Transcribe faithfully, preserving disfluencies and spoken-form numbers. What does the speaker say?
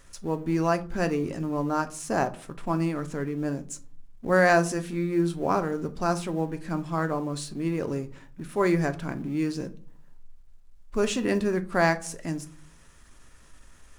will be like putty and will not set for twenty or thirty minutes. Whereas if you use water, the plaster will become hard almost immediately before you have time to use it. Push it into the cracks and